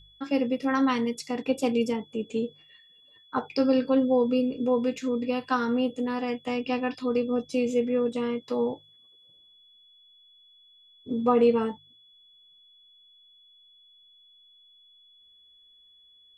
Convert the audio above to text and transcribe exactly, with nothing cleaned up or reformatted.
फिर भी थोड़ा मैनेज करके चली जाती थी। अब तो बिल्कुल वो भी वो भी छूट गया। काम ही इतना रहता है कि अगर थोड़ी बहुत चीजें भी हो जाए तो बड़ी बात।